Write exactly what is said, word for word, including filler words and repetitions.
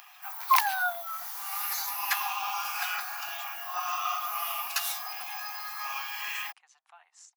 His advice.